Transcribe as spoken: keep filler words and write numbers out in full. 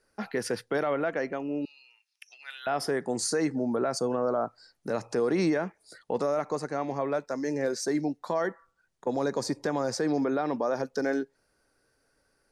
que se espera, ¿verdad?, que haya un, un enlace con SafeMoon, ¿verdad? Esa es una de, la, de las teorías. Otra de las cosas que vamos a hablar también es el SafeMoon Card, cómo el ecosistema de SafeMoon, ¿verdad?, nos va a dejar tener